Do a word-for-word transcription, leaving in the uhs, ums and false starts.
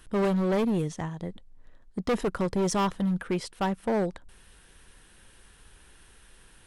But when a lady is added, the difficulty is often increased fivefold.